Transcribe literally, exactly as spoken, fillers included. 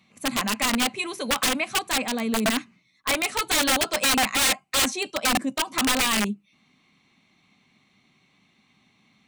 สถานการณ์เนี้ยพี่รู้สึกว่าไอไม่เข้าใจอะไรเลยนะไอไม่เข้าใจเลยว่าตัวเองเนี่ยอาชีพตัวเองคือต้องทำอะไร